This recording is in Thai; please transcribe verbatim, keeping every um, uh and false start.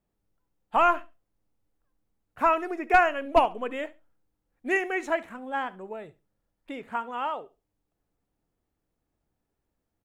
ฮะคราวนี้มึงจะแก้ยังไงมึงบอกกูมาดินี่ไม่ใช่ครั้งแรกนะเว้ยกี่ครั้งแล้ว